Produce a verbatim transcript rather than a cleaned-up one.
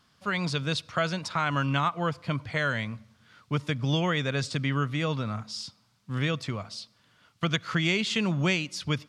sufferings of this present time are not worth comparing with the glory that is to be revealed in us, revealed to us. For the creation waits with